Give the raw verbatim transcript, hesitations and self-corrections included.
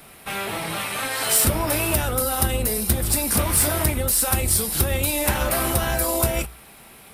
Slowly out of line and drifting closer in your sight, so play it out.